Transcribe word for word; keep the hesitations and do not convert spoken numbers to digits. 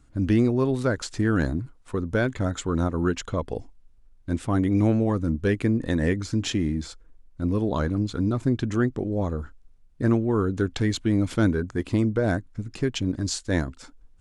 and being a little vexed herein, for the Badcocks were not a rich couple, and finding no more than bacon and eggs and cheese, and little items, and nothing to drink but water, in a word, their taste being offended, they came back to the kitchen and stamped,